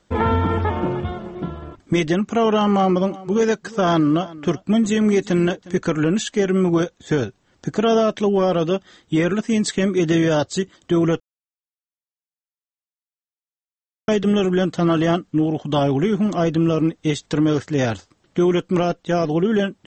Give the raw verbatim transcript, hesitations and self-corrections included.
Medeni programmamyzyň bu gezek sanyna türkmen jemgyýetine pikirleniş germigi söz. Pikir azatlygy barada yerli tinç hem edebiýatçy döwlet aýdymlary bilen tanalýan Nury Hudaýgulyň aýdymlaryny eşitdirmek isleýär. Döwlet Murat Ýazgyly bilen